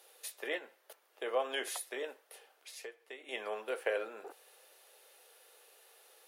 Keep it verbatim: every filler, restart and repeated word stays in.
Strint. Det var nustrint. Sett det innunder fellen.